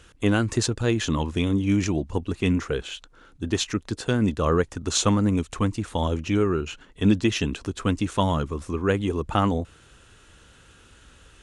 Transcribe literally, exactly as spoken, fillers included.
In anticipation of the unusual public interest, the district attorney directed the summoning of twenty-five jurors, in addition to the twenty-five of the regular panel.